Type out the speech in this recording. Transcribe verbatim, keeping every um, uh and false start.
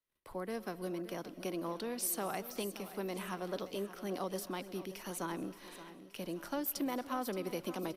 supportive of women get, getting older. So I think if women have a little inkling, oh, this might be because I'm getting close to menopause, or maybe they think I might